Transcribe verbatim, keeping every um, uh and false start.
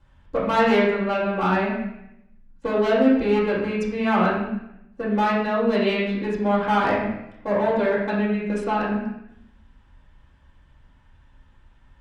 but my days eleven by. Though let it be that leads me on, then mine no lineage is more high, or older underneath the sun.